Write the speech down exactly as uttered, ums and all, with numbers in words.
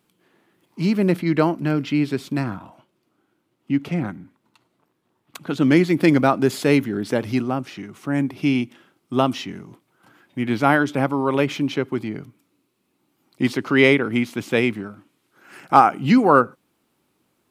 Even if you don't know Jesus now, you can. Because the amazing thing about this Savior is that He loves you. Friend, He loves you. And He desires to have a relationship with you. He's the Creator. He's the Savior. Uh, you are